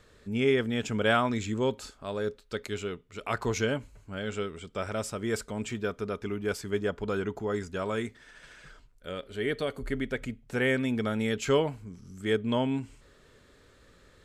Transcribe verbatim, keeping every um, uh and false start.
nie je v niečom reálny život, ale je to také, že, že akože, hej, že, že tá hra sa vie skončiť a teda tí ľudia si vedia podať ruku a ísť ďalej. Že je to ako keby taký tréning na niečo v jednom,